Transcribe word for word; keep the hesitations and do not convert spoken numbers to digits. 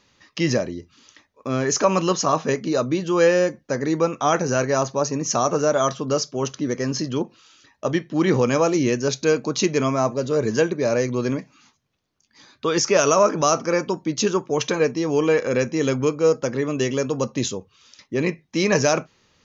की जा रही है। इसका मतलब साफ है कि अभी जो है तकरीबन आठ हज़ार के आसपास यानी सात हज़ार आठ सौ दस पोस्ट की वैकेंसी जो अभी पूरी होने वाली है, जस्ट कुछ ही दिनों में आपका जो है रिजल्ट भी आ रहा है, एक दो दिन में। तो इसके अलावा की बात करें तो पीछे जो पोस्टें रहती है वो रहती है लगभग तकरीबन देख लें तो बत्तीस सौ यानी तीन हज़ार